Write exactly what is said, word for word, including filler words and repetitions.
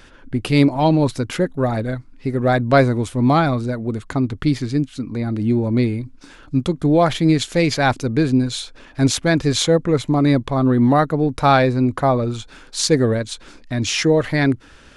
became almost a trick rider. He could ride bicycles for miles that would have come to pieces instantly under you or me, and took to washing his face after business, and spent his surplus money upon remarkable ties and collars, cigarettes, and shorthand